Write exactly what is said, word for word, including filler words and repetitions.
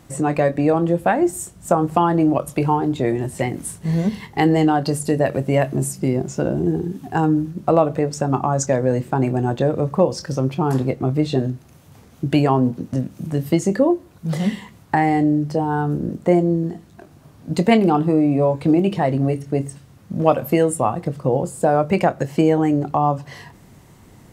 And I go beyond your face, so I'm finding what's behind you in a sense. Mm-hmm. And then I just do that with the atmosphere. So um, a lot of people say my eyes go really funny when I do it, of course, because I'm trying to get my vision beyond the, the physical. Mm-hmm. And um, then depending on who you're communicating with, with what it feels like, of course. So I pick up the feeling of